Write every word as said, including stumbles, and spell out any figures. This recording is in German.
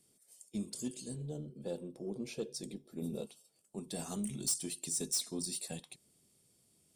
In Drittländern werden Bodenschätze geplündert, und der Handel ist durch Gesetzlosigkeit geprägt.